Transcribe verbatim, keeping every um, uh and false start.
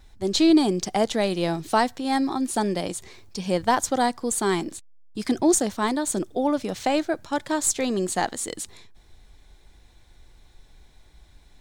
Then tune in to Edge Radio at five p.m. on Sundays to hear That's What I Call Science. You can also find us on all of your favourite podcast streaming services.